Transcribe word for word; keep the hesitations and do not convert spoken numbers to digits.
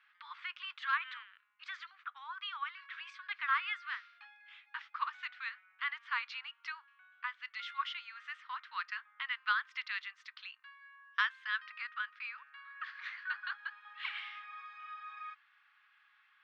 Perfectly dry too. It has removed all the oil and grease from the kadai as well. Of course it will. And it's hygienic too, as the dishwasher uses hot water and advanced detergents to clean. Ask Sam to get one for you.